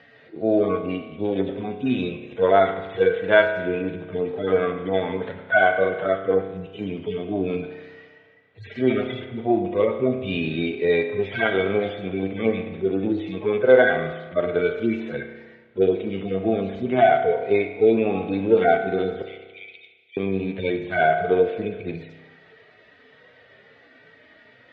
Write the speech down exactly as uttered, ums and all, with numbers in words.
o due spuntini, trovare per fidarsi del nome attaccato al tratto vicino con un scrivono a questo punto la puntini, eh, Cristiano non sono momenti dove due si incontreranno, si parla della Svizzera, dove chi con un buon studiato e ognuno dei due lati della militarizzata, della Filippina.